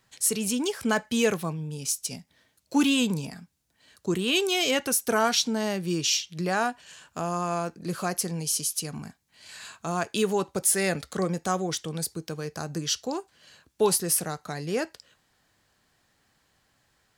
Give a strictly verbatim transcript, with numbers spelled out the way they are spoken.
Среди них на первом месте курение. Курение – это страшная вещь для э, дыхательной системы. Э, и вот пациент, кроме того, что он испытывает одышку, после сорока лет